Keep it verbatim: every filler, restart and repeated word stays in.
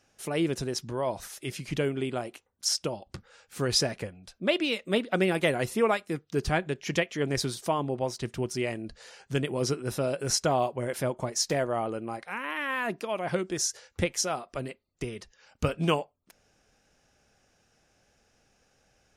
flavor to this broth if you could only like stop for a second. Maybe it, maybe I mean again, I feel like the the, ta- the trajectory on this was far more positive towards the end than it was at the, th- the start, where it felt quite sterile and like, ah, God, I hope this picks up, and it did, but not.